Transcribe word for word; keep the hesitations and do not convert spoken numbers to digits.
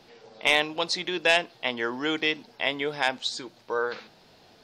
And once you do that, and you're rooted, and you have super